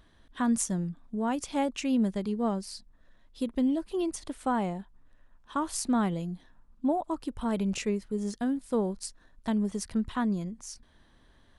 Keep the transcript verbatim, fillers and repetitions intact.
Handsome, white-haired dreamer that he was, he had been looking into the fire, half smiling, more occupied in truth with his own thoughts than with his companions.